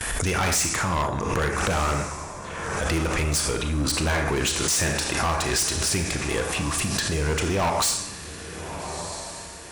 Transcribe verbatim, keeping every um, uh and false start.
The icy calm broke down. Adela Pingsford used language that sent the artist instinctively a few feet nearer to the ox.